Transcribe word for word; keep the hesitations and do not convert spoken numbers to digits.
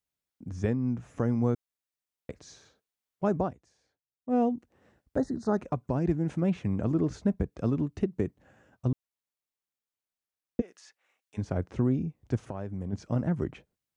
Zen framework. Why bytes? Well, basically it's like a byte of information, a little snippet, a little tidbit, a little bits inside three to five minutes on average.